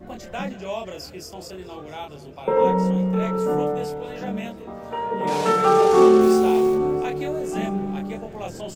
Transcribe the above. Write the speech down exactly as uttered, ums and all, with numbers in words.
A quantidade de obras que estão sendo inauguradas no Paraná, que são entregues fruto desse planejamento e a organização do Estado. Aqui é um exemplo, aqui a população